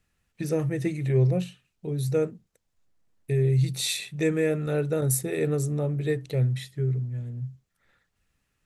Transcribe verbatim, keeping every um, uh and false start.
bir zahmete giriyorlar. O yüzden e, hiç demeyenlerdense en azından bir ret gelmiş diyorum yani.